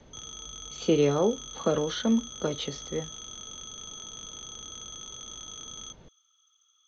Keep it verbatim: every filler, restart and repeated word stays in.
сериал в хорошем качестве